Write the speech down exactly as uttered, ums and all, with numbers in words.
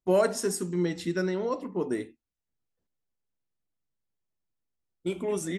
pode ser submetida a nenhum outro poder. Inclusive